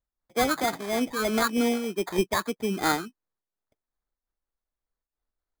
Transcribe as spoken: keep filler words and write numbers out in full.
הפרק האחרון שלמדנו זה קריסת הטומאה.